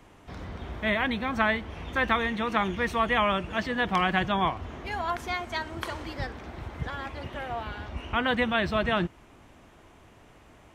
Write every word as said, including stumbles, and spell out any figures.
哎、欸，啊，你刚才在桃园球场被刷掉了，啊，现在跑来台中哦？因为我要现在加入兄弟的啦啦队 girl 啊。啊，乐天把你刷掉。